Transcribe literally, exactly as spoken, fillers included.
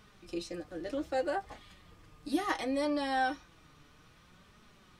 education a little further. Yeah, and then uh,